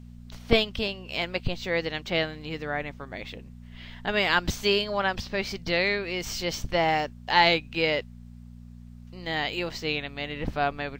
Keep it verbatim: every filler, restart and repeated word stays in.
thinking and making sure that I'm telling you the right information. I mean, I'm seeing what I'm supposed to do. It's just that I get... Nah, you'll see in a minute if I'm able